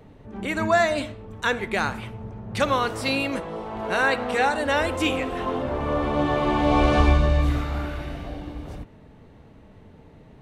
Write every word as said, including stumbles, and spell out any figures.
Either way, I'm your guy. Come on, team. I got an idea.